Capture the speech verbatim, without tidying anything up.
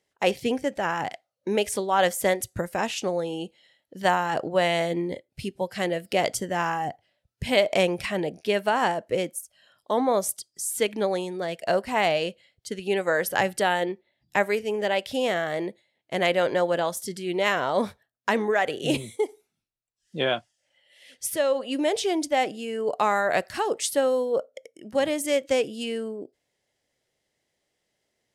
I think that that makes a lot of sense professionally, that when people kind of get to that pit and kind of give up, it's almost signaling like, okay, to the universe, I've done everything that I can and I don't know what else to do now. I'm ready. Mm. Yeah. So you mentioned that you are a coach. So what is it that you